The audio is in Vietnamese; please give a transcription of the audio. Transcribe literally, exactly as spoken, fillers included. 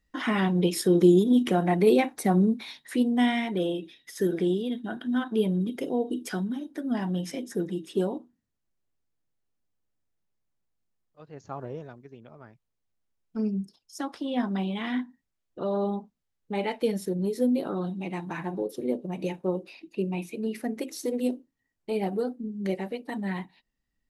hàng để xử lý như kiểu là df.fina để xử lý nó nó điền những cái ô bị trống ấy, tức là mình sẽ xử lý thiếu. Có thể sau đấy làm cái gì nữa mày? Ừ. Sau khi là mày đã ờ, mày đã tiền xử lý dữ liệu rồi, mày đảm bảo là bộ dữ liệu của mày đẹp rồi, thì mày sẽ đi phân tích dữ liệu. Đây là bước người ta viết tắt là